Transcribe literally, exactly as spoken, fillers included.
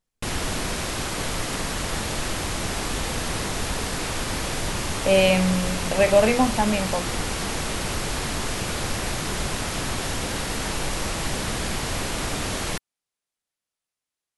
Em, recorrimos también con...